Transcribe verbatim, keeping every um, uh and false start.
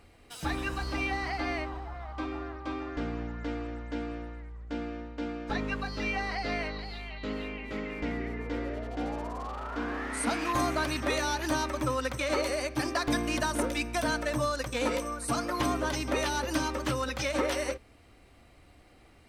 ਸਾਨੂੰ ਆਉਂਦਾ ਨੀ ਪਿਆਰ ਨਾ ਬਤੋਲ ਕੇ, ਕੰਡਾ ਕੱਢੀ ਦਾ ਸਪੀਕਰਾਂ ਤੇ ਬੋਲ ਕੇ। ਸਾਨੂੰ ਆਉਂਦਾ ਨੀ ਪਿਆਰ ਨਾ ਬਤੋਲ ਕੇ।